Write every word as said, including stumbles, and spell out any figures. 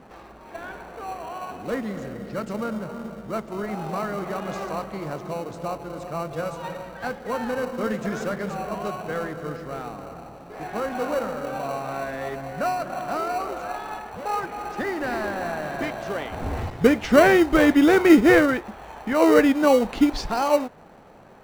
Ladies and gentlemen, referee Mario Yamasaki has called a stop to this contest at one minute thirty-two seconds of the very first round, declaring the winner by knockout, Martinez! Big Train! Big Train, baby! Let me hear it! You already know, keeps howling.